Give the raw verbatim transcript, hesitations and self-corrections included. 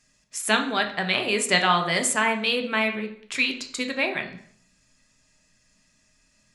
Somewhat amazed at all this, I made my retreat to the baron.